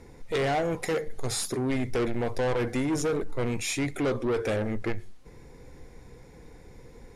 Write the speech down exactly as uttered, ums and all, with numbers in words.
È anche costruito il motore diesel con ciclo a due tempi.